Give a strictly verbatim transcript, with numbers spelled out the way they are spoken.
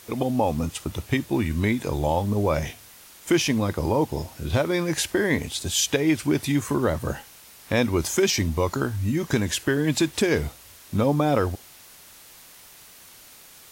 moments with the people you meet along the way. Fishing like a local is having an experience that stays with you forever. And with Fishing Booker, you can experience it too, no matter